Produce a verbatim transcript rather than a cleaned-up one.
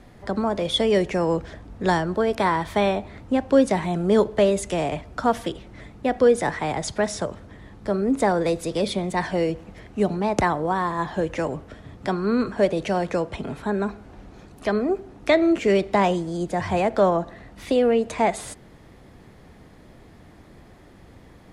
咁我哋需要做兩杯咖啡，一杯就係 milk base 嘅 coffee， 一杯就係 espresso。咁就你自己選擇去用咩豆啊去做，咁佢哋再做評分咯。咁跟住第二就係一個 theory test。